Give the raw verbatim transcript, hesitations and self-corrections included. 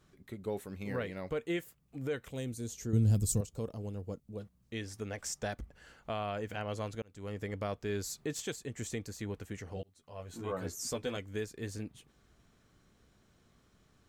could go from here, right. you know. But if their claims is true and they have the source code, I wonder what, what is the next step. Uh, if Amazon's going to do anything about this, it's just interesting to see what the future holds. Obviously, because right. something like this isn't